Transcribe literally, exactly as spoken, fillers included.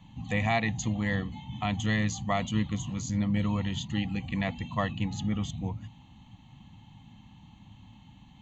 they had it to where Andres Rodriguez was in the middle of the street looking at the Clark Kings Middle School.